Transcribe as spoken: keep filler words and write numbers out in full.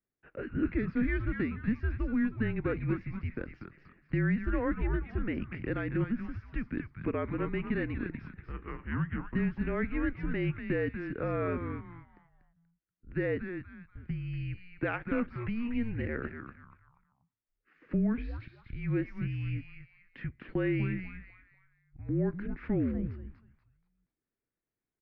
Uh, okay, so here's the thing. This is the weird thing about U S C's defense. There is an argument to make, and I know this is stupid, but I'm gonna make it anyways. Uh, uh, here we go. There's an argument to make that, um, that the backups being in there forced U S C to play more controlled